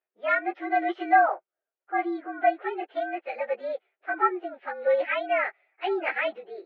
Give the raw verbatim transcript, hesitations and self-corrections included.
ꯌꯥꯝꯅ ꯊꯨꯅ ꯂꯣꯏꯁꯤꯜꯂꯣ ꯀꯔꯤꯒꯨꯝꯕ ꯑꯩꯈꯣꯏꯅ ꯊꯦꯡꯅ ꯆꯠꯂꯕꯗꯤ ꯐꯝꯐꯝꯁꯤꯡ ꯐꯪꯂꯣꯏ ꯍꯥꯏꯅ ꯑꯩꯅ ꯍꯥꯏꯗꯨꯗꯤ